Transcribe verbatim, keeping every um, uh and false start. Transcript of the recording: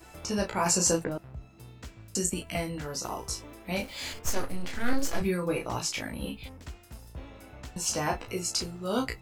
to the process of building. This is the end result, right? So in terms of your weight loss journey, the step is to look